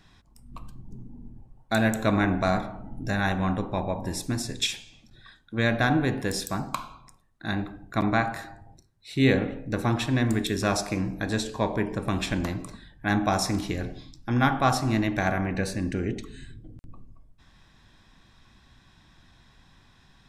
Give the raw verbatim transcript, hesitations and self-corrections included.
alert command bar, then I want to pop up this message. We are done with this one and come back here. The function name which is asking, I just copied the function name and I'm passing here. I'm not passing any parameters into it.